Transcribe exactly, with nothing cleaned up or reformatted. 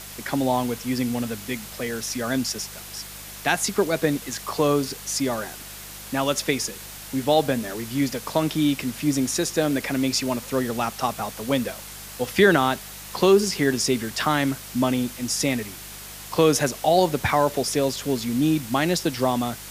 that come along with using one of the big player C R M systems. That secret weapon is closed C R M. Now let's face it, we've all been there. We've used a clunky, confusing system that kind of makes you want to throw your laptop out the window. Well, fear not, Close is here to save your time, money, and sanity. Close has all of the powerful sales tools you need, minus the drama,